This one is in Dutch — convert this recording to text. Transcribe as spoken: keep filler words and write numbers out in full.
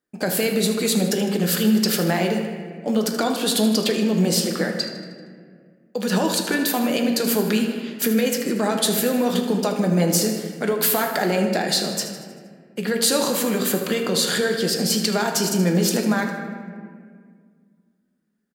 Cafébezoekjes met drinkende vrienden te vermijden, omdat de kans bestond dat er iemand misselijk werd. Op het hoogtepunt van mijn emetofobie vermeed ik überhaupt zoveel mogelijk contact met mensen, waardoor ik vaak alleen thuis zat. Ik werd zo gevoelig voor prikkels, geurtjes en situaties die me misselijk maakten